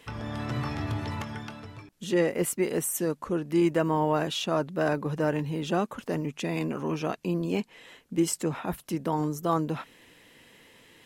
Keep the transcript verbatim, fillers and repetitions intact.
جه اس بی اس کردی دما و شاد به گهدارن هیجا کردن نوچین روژا اینیه بیست و هفتی دانزدان دو